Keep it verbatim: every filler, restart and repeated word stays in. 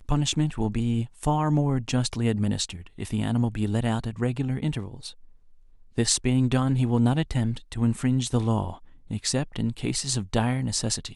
Punishment will be far more justly administered if the animal be let out at regular intervals. This being done, he will not attempt to infringe the law, except in cases of dire necessity.